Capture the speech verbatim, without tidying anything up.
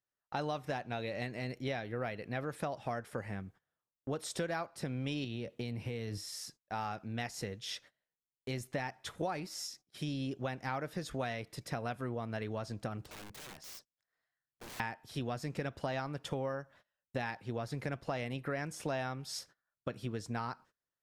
I love that nugget. And, and yeah, you're right. It never felt hard for him. What stood out to me in his uh, message is that twice he went out of his way to tell everyone that he wasn't done playing tennis, that he wasn't going to play on the tour, that he wasn't going to play any Grand Slams, but he was not